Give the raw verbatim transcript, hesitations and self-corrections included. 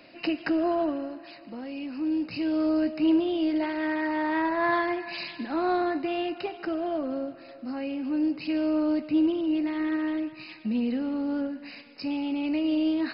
के को भई हुन्थ्यो तिमीलाई नदेखेको भई हुन्थ्यो तिमीलाई मेरो चेन नै